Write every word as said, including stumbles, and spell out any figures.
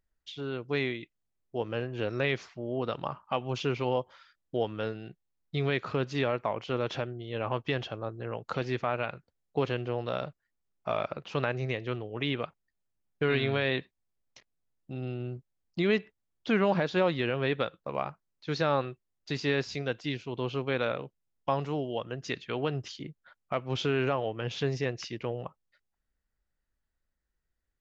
是为我们人类服务的嘛，而不是说我们因为科技而导致了沉迷，然后变成了那种科技发展过程中的，呃，说难听点就奴隶吧。就是因嗯为，嗯，因为最终还是要以人为本的吧。就像这些新的技术都是为了帮助我们解决问题，而不是让我们深陷其中嘛。